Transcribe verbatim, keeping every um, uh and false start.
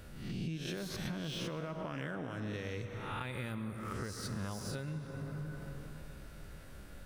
He just kind of showed up on air one day. I am Chris Nelson.